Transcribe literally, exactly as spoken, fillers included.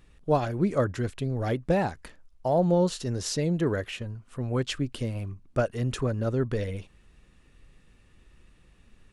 Why, we are drifting right back, almost in the same direction from which we came, but into another bay.